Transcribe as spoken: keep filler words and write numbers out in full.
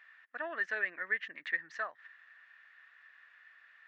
but all is owing originally to himself.